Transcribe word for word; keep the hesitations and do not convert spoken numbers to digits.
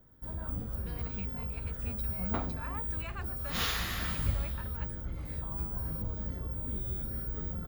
Lo de la gente de viajes que he hecho me han dicho, ah, tú viajas bastante, quisiera viajar más.